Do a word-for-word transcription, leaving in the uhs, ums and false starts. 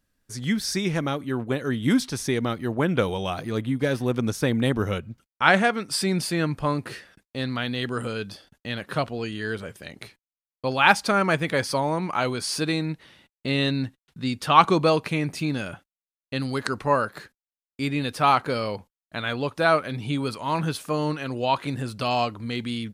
You see him out your win- or used to see him out your window a lot. Like, you guys live in the same neighborhood. I haven't seen C M Punk in my neighborhood in a couple of years, I think. The last time I think I saw him, I was sitting in the Taco Bell Cantina in Wicker Park eating a taco, and I looked out and he was on his phone and walking his dog maybe